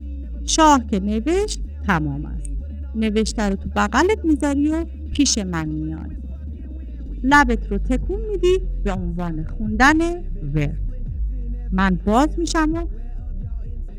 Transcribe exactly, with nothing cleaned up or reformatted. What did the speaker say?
شاه که نوشت تمام است. نوشته رو تو بغلت میذاری و پیش من میای. لبت رو تکون میدی به عنوان خوندن ورد. من باز میشم و